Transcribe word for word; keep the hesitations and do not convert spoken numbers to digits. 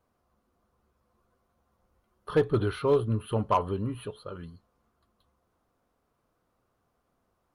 Très peu de choses nous sont parvenues sur sa vie.